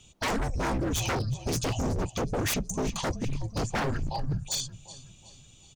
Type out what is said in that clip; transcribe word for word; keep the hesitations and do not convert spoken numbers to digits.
Our Wander's home is the home of the worshipful company of our farmers.